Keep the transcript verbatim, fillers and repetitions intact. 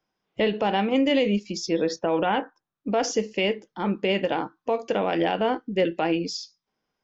El parament de l'edifici restaurat va ser fet amb pedra poc treballada del país.